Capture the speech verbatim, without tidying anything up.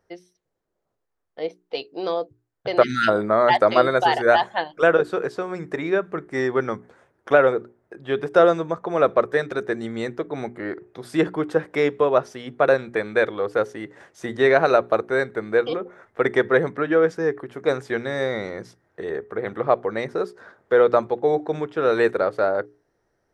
este, no Está tener mal, ¿no? Está mal en espacio la para, sociedad. ajá, Claro, eso, eso me intriga porque, bueno, claro, yo te estaba hablando más como la parte de entretenimiento, como que tú sí escuchas K-pop así para entenderlo, o sea, si, si llegas a la parte de entenderlo, porque, por ejemplo, yo a veces escucho canciones, eh, por ejemplo, japonesas, pero tampoco busco mucho la letra, o sea,